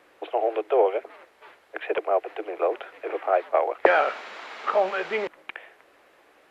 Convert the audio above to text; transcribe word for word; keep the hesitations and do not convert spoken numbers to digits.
Of nog honderd toren. Ik zit ook maar op het dummy load. Even op high power. Ja, gewoon het ding.